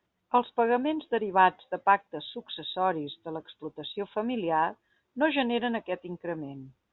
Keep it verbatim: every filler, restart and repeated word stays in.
Els pagaments derivats de pactes successoris de l'explotació familiar no generen aquest increment.